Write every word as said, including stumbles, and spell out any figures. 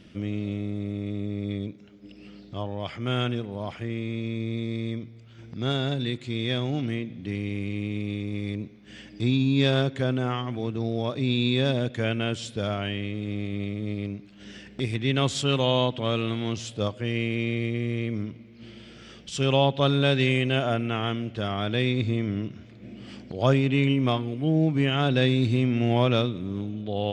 آمين. الرحمن الرحيم مالك يوم الدين إياك نعبد وإياك نستعين اهدنا الصراط المستقيم صراط الذين أنعمت عليهم غير المغضوب عليهم ولا الضالين.